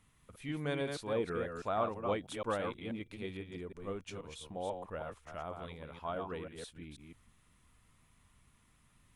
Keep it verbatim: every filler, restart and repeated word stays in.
A few minutes later, a cloud of white spray indicated the approach of a small craft traveling at a high rate of speed.